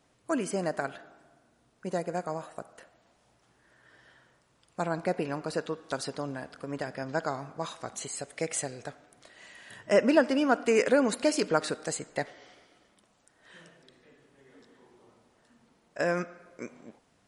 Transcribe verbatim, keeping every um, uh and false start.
oli see nädal midagi väga vahvat. Ma arvan, Käbil on ka see tuttav see tunne, et kui midagi on väga vahvat, siis saab kekselda. Millal te viimati rõõmust käsi plaksutasite?